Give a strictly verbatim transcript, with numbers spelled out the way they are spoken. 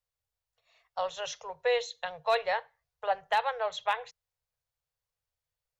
Els esclopers, en colla, plantaven els bancs